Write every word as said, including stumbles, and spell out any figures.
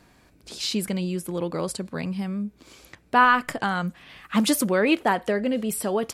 she's going to use the little girls to bring him back. Um, I'm just worried that they're going to be so attached